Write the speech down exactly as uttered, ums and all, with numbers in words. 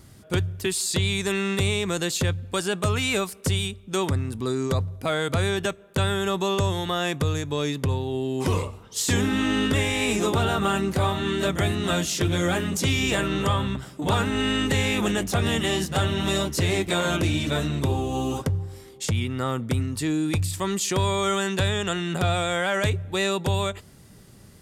Put to sea, the name of the ship was a Billy of Tea. The winds blew up her bow, dipped down, oh below my bully boys blow. Soon may the Wellerman come to bring us sugar and tea and rum. One day when the tonguing is done, we'll take our leave and go. She'd not been two weeks from shore when down on her a right whale bore.